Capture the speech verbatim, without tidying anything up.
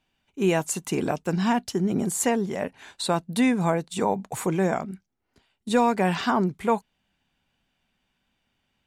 är att se till att den här tidningen säljer så att du har ett jobb och får lön. Jag är handplock